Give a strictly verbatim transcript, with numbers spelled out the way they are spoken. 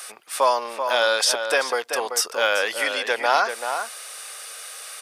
van, van uh, september, september tot uh, juli uh, daarna. daarna.